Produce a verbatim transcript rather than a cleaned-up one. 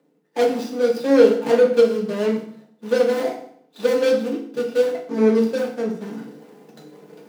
hallucination et halopéridol. J'aurais jamais dû t'écrire mon histoire comme ça.